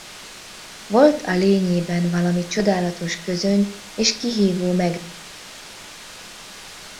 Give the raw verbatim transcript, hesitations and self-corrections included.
Volt a lényében valami csodálatos közöny és kihívó meglepetés.